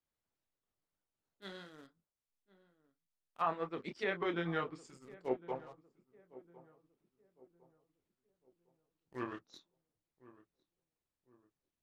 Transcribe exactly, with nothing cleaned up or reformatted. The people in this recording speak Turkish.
Hımm. Hımm. Anladım. ikiye bölünüyordu sizin toplama. Evet. Evet. Evet.